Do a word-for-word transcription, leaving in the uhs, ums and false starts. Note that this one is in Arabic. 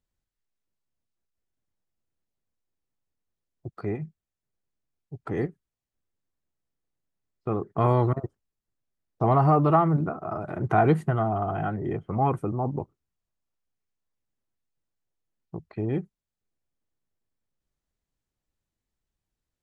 اوكي. اوكي. طب- اه ماشي. طب انا هقدر اعمل ده، انت عارفني انا يعني حمار في المطبخ. اوكي.